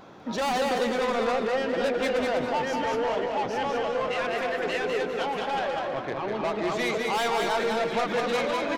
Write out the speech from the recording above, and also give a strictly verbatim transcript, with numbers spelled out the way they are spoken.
جاهل بتقدر ولا لا؟ لك you see, I was having a perfectly